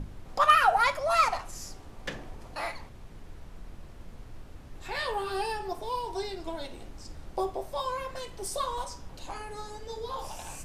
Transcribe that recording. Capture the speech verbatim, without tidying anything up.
But I like lettuce. Here I am with all the ingredients. But before I make the sauce, turn on the water.